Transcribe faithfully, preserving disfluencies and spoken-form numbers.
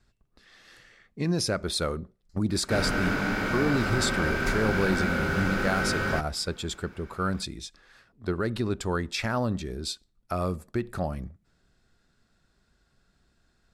In this episode, we discuss the early history of trailblazing in a unique asset class such as cryptocurrencies, the regulatory challenges of Bitcoin,